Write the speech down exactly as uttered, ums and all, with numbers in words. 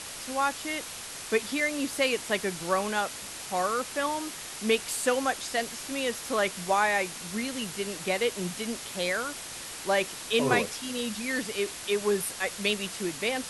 to watch it, but hearing you say it's like a grown-up horror film makes so much sense to me as to like why I really didn't get it and didn't care. Like in totally. my teenage years, it it was maybe too advanced